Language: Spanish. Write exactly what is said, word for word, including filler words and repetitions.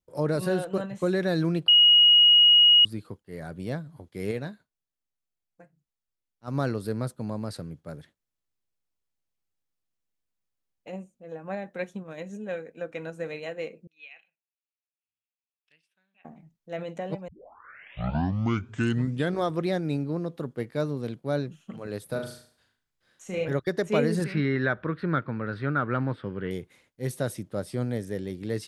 Ahora, ¿sabes No, no cuál, cuál era el único que nos dijo que había o que era? Ama a los demás como amas a mi padre. es el amor al prójimo, eso es lo, lo que nos debería de guiar. Ah, Lamentablemente, Dime que Ya no habría ningún otro pecado del cual molestarse. Pero sí, ¿qué te sí, sí, parece sí. si la próxima conversación hablamos sobre estas situaciones de la iglesia?